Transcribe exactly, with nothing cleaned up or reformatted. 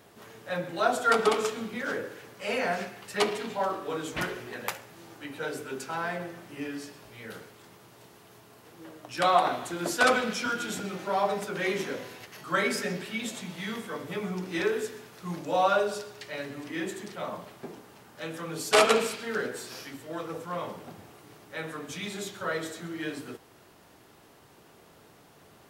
And blessed are those who hear it, and take to heart what is written in it, because the time is near. John, to the seven churches in the province of Asia, grace and peace to you from him who is, who was, and who is to come, and from the seven spirits before the throne, and from Jesus Christ, who is the